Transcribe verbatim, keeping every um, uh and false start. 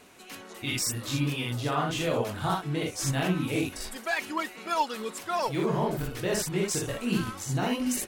It's the Jeannie and John Show on Hot Mix ninety-eight. Let's evacuate the building. Let's go. Your home for the best mix of the eighties, nineties,